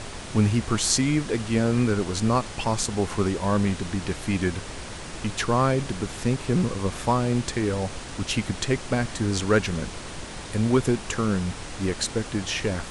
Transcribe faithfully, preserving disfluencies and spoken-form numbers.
When he perceived again that it was not possible for the army to be defeated, he tried to bethink him of a fine tale which he could take back to his regiment, and with it turn the expected shaft